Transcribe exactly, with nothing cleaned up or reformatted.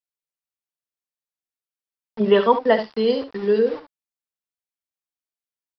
Il est remplacé le